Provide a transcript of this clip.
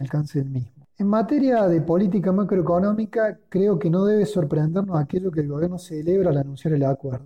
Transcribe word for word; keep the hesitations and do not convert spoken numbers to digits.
alcance del mismo. En materia de política macroeconómica, creo que no debe sorprendernos aquello que el gobierno celebra al anunciar el acuerdo.